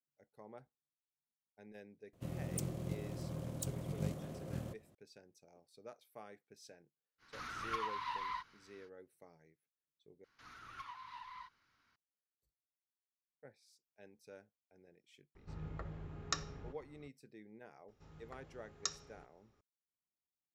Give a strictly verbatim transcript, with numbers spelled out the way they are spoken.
a comma, and then the K is, so it's related to the fifth percentile, so that's five percent, so that's zero point zero five. So we'll go, press enter, and then it should be zero. But what you need to do now, if I drag this down,